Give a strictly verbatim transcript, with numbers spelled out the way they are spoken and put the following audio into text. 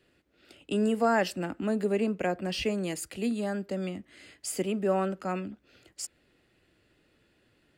И неважно, мы говорим про отношения с клиентами, с ребенком,